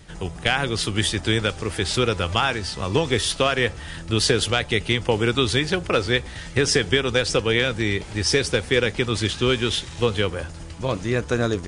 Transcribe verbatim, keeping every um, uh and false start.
o cargo, substituindo a professora Damares, uma longa história do SESMAC aqui em Palmeira dos Índios. É um prazer recebê-lo nesta manhã de, de sexta-feira aqui nos estúdios. Bom dia, Alberto. Bom dia, Antônio Oliveira.